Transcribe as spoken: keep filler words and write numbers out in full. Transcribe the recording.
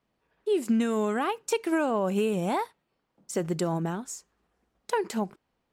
"You've no right to crow here," said the Dormouse. "Don't talk